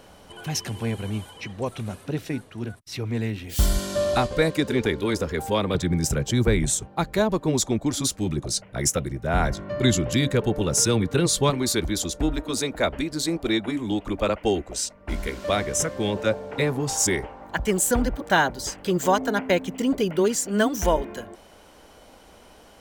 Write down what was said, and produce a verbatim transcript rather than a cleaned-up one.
Faz campanha pra mim, te boto na prefeitura se eu me eleger. A P E C trinta e dois da reforma administrativa é isso. Acaba com os concursos públicos, a estabilidade, prejudica a população e transforma os serviços públicos em cabides de emprego e lucro para poucos. E quem paga essa conta é você. Atenção, deputados. Quem vota na P E C trinta e dois não volta.